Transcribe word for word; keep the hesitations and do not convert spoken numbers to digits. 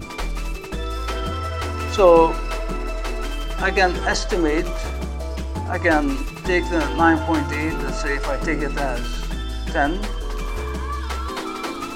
So I can estimate, I can take the nine point eight, let's say if I take it as ten,